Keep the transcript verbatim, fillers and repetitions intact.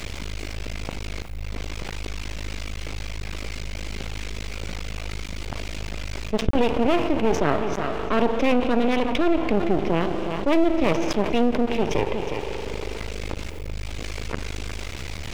The fully corrected results are obtained from an electronic computer when the tests have been completed.